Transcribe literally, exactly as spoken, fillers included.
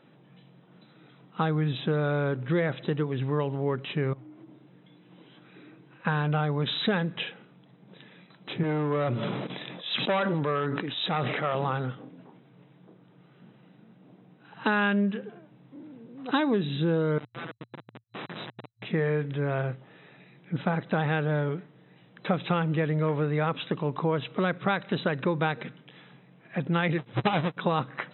I was uh, drafted. It was World War Two. And I was sent to uh, Spartanburg, South Carolina. And I was uh, a kid. Uh, in fact, I had a tough time getting over the obstacle course, but I practiced. I'd go back at, at night at five o'clock